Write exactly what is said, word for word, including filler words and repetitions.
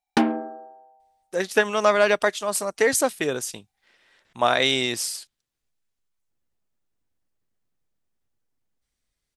A gente terminou, na verdade, a parte nossa na terça-feira, assim. Mas